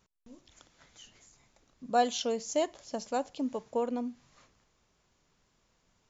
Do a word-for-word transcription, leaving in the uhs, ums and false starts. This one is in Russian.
большой сет со сладким попкорном